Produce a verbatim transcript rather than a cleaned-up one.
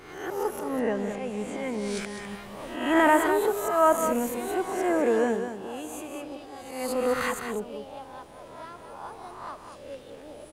면세 유진입니다. 우리나라 상속세와 증여세 세율은 이이시디 국가에서도 가장 높고